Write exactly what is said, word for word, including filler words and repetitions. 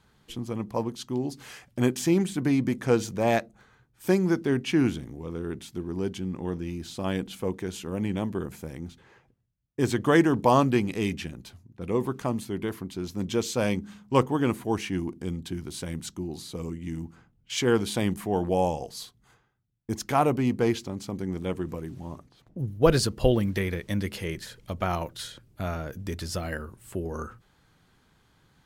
and in public schools. And it seems to be because that thing that they're choosing, whether it's the religion or the science focus or any number of things, is a greater bonding agent that overcomes their differences than just saying, look, we're going to force you into the same schools so you share the same four walls. It's got to be based on something that everybody wants. What does the polling data indicate about uh, the desire for